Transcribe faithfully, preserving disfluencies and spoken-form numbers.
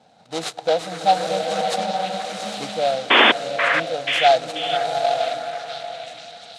This doesn't come with a Bluetooth because these are beside the